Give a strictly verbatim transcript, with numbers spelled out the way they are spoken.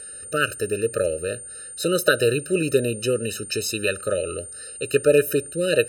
parte delle prove sono state ripulite nei giorni successivi al crollo e che per effettuare